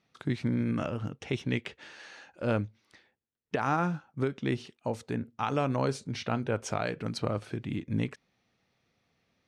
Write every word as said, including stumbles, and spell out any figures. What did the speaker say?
Küchentechnik, äh, da wirklich auf den allerneuesten Stand der Zeit, und zwar für die nächsten